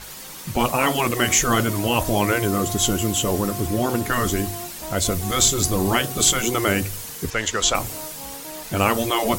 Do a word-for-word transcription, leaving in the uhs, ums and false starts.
But I wanted to make sure I didn't waffle on any of those decisions, so when it was warm and cozy, I said, this is the right decision to make if things go south. And I will know what